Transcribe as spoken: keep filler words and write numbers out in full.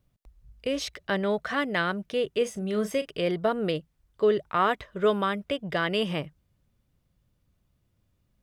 इश्क अनोखा नाम के इस म्यूज़िक एल्बम में, कुल आठ रोमांटिक गाने हैं.